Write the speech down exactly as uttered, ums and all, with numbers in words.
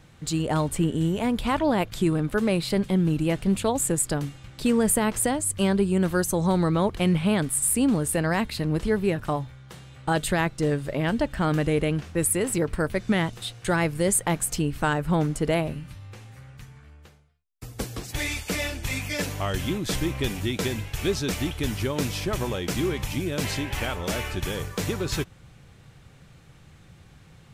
G L T E and Cadillac Q information and media control system. Keyless access and a universal home remote enhance seamless interaction with your vehicle. Attractive and accommodating, this is your perfect match. Drive this X T five home today. Are you speaking Deacon? Visit Deacon Jones Chevrolet Buick G M C Cadillac today. Give us a